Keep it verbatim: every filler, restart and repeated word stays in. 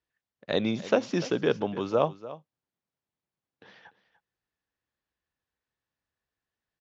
É ninho de saci, sabia? Bambuzal.